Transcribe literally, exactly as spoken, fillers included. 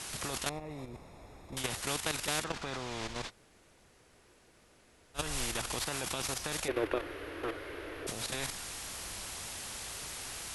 explotar y, y explota el carro, pero no, y las cosas le pasa a hacer que no pasa. Entonces